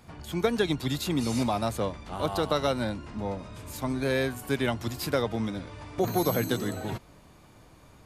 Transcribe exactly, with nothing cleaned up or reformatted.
순간적인 부딪힘이 너무 많아서 아. 어쩌다가는 뭐 상대들이랑 부딪히다가 보면은 뽀뽀도 할 때도 있고.